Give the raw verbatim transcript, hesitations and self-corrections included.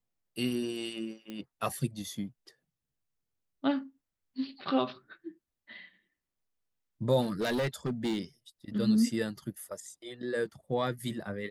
et Afrique du Sud. Ah, propre. Bon, la lettre B, je te donne Mhm. aussi un truc facile. Trois villes avec